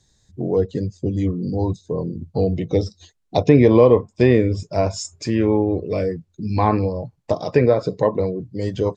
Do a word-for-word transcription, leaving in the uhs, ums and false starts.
working fully remote from home because I think a lot of things are still like manual. Th- I think that's a problem with major